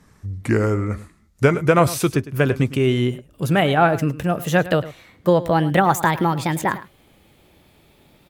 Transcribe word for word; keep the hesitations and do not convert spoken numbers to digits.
Den, den har suttit väldigt mycket i... Hos mig, jag har liksom försökt att gå på en bra, stark magkänsla.